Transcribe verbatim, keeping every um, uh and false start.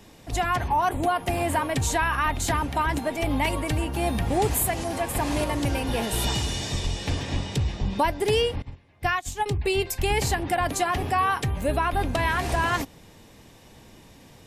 प्रचार और हुआ तेज। अमित शाह आज शाम पांच बजे नई दिल्ली के बूथ संयोजक सम्मेलन में लेंगे हिस्सा। बद्री काश्रम पीठ के शंकराचार्य का विवादित बयान का